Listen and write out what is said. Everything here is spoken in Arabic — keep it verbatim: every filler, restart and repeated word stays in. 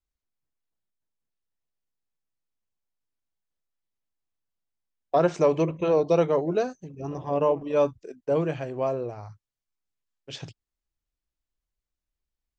عارف لو دور طلعوا درجة أولى يا نهار أبيض الدوري هيولع. مش هت...